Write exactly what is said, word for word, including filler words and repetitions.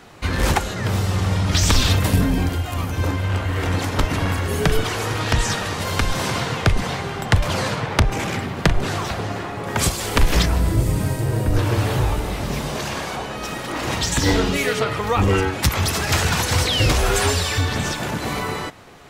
The leaders are corrupt.